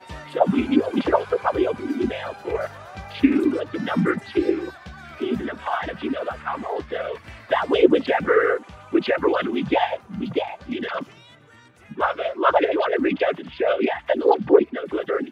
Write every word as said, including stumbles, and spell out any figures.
So we, you know, we should also probably open the email for two, like the number two, season of pod at gmail dot com also. That way, whichever, whichever one we get, we get, you know. Love it. Love it. If you want to reach out to the show, yeah, send a little voice note to us or